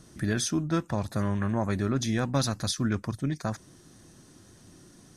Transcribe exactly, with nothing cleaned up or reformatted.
I del Sud portano una nuova ideologia basata sulle opportunità.